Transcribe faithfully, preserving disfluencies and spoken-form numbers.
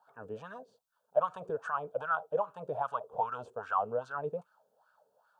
your vision is. I don't think they're trying, they're not, I don't think they have like quotas for genres or anything.